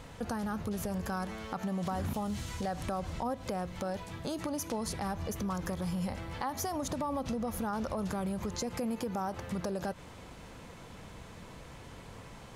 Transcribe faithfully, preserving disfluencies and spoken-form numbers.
तैनात पुलिस एहलकार अपने mobile phone, laptop और टैब पर ई पुलिस पोस्ट ऐप इस्तेमाल कर रहे हैं। ऐप से मुश्तबा मतलूब अफराद और गाड़ियों को चेक करने के बाद मुतल्लिका